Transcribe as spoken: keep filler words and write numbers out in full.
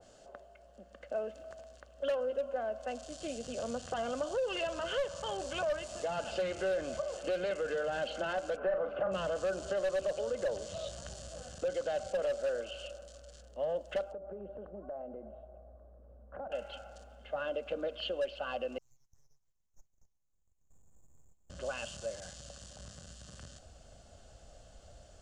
Coast. Glory to God. Thank you, Jesus. You're Messiah. I'm holy. I'm oh, glory to God. God saved her and delivered her last night. The devil's come out of her and filled her with the Holy Ghost. Look at that foot of hers. All cut to pieces and bandaged. Cut it. Trying to commit suicide in the glass there.